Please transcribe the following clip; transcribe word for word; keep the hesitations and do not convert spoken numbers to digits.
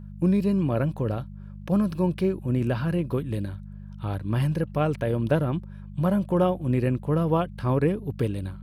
ᱩᱱᱤᱨᱮᱱ ᱢᱟᱨᱟᱝ ᱠᱚᱲᱟ ᱯᱚᱱᱚᱛ ᱜᱚᱢᱠᱮ ᱩᱱᱤ ᱞᱟᱦᱟᱨᱮᱭ ᱜᱚᱡ ᱞᱮᱱᱟ ᱟᱨ ᱢᱚᱦᱮᱱᱫᱨᱚᱯᱟᱞ ᱛᱟᱭᱚᱢ ᱫᱟᱨᱟᱢ ᱢᱟᱨᱟᱝ ᱠᱚᱲᱟ ᱩᱱᱤᱨᱮᱱ ᱠᱚᱲᱟᱣᱟᱜ ᱴᱷᱟᱣ ᱨᱮᱭ ᱩᱯᱮᱞᱮᱱᱟ ᱾